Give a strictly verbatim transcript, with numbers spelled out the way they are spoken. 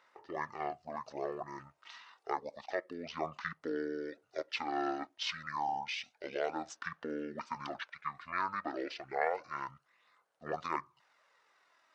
point uh, really grown, and I work with couples, young people, up to seniors, a lot of people within the L G B T Q community, but also not. And the one thing I